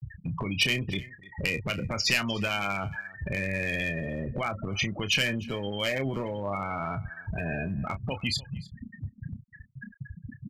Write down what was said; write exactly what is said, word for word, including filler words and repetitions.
piccoli centri, eh, passiamo da eh, quattrocento cinquecento euro a, eh, a pochi soldi.